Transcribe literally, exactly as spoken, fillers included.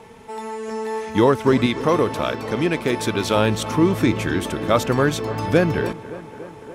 Your three D prototype communicates the design's true features to customers, vendors,